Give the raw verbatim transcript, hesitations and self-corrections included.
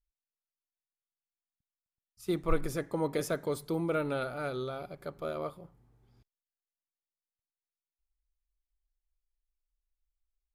Sí, porque se, como que se acostumbran a, a la capa de abajo.